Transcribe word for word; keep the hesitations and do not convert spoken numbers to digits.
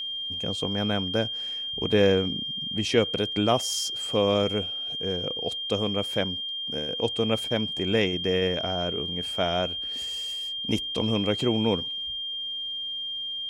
som jag nämnde. Och det, vi köper ett lass för eh, åttahundrafemtio lei. Det är ungefär nittonhundra kronor.